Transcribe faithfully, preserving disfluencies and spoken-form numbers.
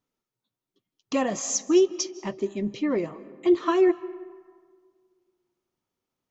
Get a suite at the Imperial and hire